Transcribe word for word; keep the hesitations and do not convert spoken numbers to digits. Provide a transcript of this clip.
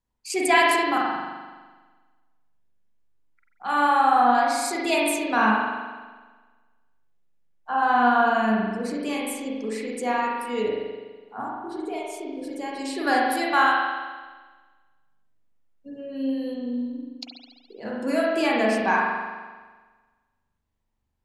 是家具吗？啊，是电器吗？啊，不是电器，不是家具。啊，不是电器，不是家具，是文具吗？嗯，呃不用电的是吧？